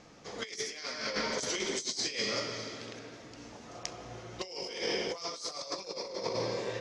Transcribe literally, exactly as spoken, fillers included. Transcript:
Questi hanno costruito un sistema dove quando stava loro